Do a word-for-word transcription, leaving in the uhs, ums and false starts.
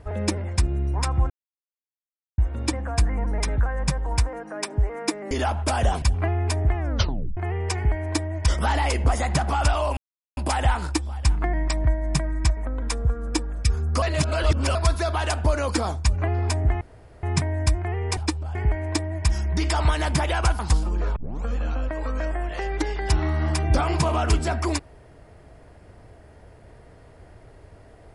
Y la paran. Para ir para allá tapado un paran. Con el pelo no se van a por acá. Diga mana callaba. Tampa barucha con